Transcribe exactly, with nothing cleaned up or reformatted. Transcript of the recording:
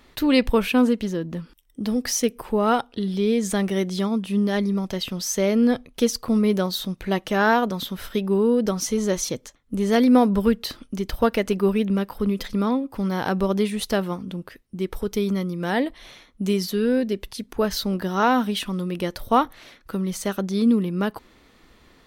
tous les prochains épisodes. Donc c'est quoi les ingrédients d'une alimentation saine ? Qu'est-ce qu'on met dans son placard, dans son frigo, dans ses assiettes ? Des aliments bruts, des trois catégories de macronutriments qu'on a abordées juste avant, donc des protéines animales, des œufs, des petits poissons gras riches en oméga trois, comme les sardines ou les maquereaux.